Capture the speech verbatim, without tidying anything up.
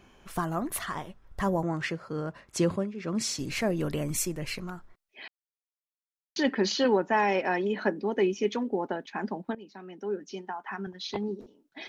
珐琅彩它往往是和结婚这种喜事儿有联系的，是吗？是，可是我在呃以很多的一些中国的传统婚礼上面都有见到他们的身影。